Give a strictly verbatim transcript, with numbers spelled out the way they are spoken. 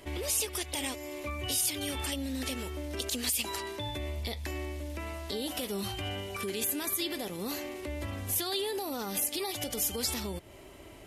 もしよかったら一緒にお買い物でも行きませんか？え、いいけどクリスマスイブだろ。そういうのは好きな人と過ごした方が